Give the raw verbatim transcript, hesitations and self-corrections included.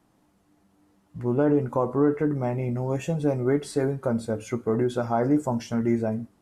Bullard incorporated many innovations and weight-saving concepts to produce a highly functional design.